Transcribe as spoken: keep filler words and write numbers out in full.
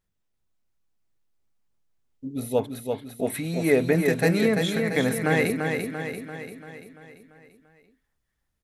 بالظبط. وفي بنت تانية مش فاكر كان اسمها ايه.